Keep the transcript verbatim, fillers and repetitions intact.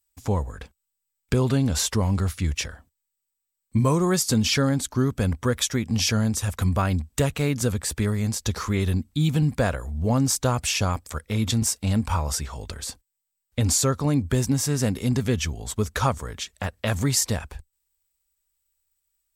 Forward, building a stronger future. Motorist Insurance Group and Brick Street Insurance have combined decades of experience to create an even better one-stop shop for agents and policyholders, encircling businesses and individuals with coverage at every step.